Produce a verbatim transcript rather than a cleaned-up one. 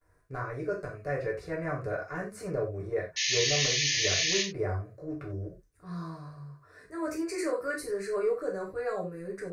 哪一个等待着天亮的安静的午夜有那么一点微凉孤独？哦，那我听这首歌曲的时候，有可能会让我们有一种